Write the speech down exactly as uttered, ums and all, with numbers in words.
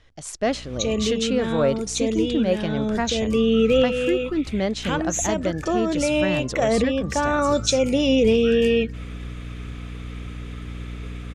especially should she avoid seeking to make an impression by frequent mention of advantageous friends or circumstances.